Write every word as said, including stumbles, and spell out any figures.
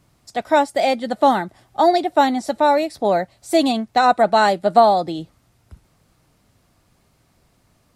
across the edge of the farm, only to find a Safari Explorer singing the opera by Vivaldi.